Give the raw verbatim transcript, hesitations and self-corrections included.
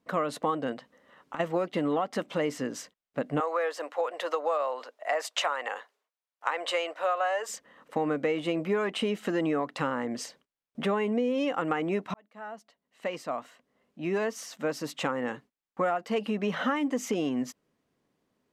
Correspondent, I've worked in lots of places, but nowhere as important to the world as China. I'm Jane Perlez, former Beijing bureau chief for the New York Times. Join me on my new podcast, Face Off, U S versus China, where I'll take you behind the scenes